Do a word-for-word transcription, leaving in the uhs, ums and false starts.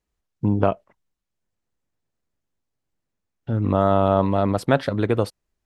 لا، ما ما ما سمعتش قبل كده.